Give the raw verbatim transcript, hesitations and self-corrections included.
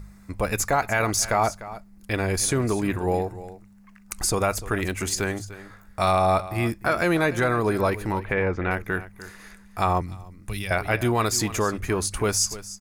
but it's got Adam Scott, and I assume the lead role, so that's pretty interesting. Uh, he, I mean, I generally like him okay as an actor, um, but yeah, I do want to see Jordan Peele's twist